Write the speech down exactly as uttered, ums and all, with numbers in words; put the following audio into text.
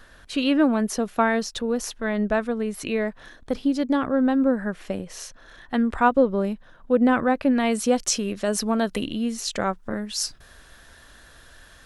She even went so far as to whisper in Beverly's ear that he did not remember her face, and probably would not recognize Yetive as one of the eavesdroppers.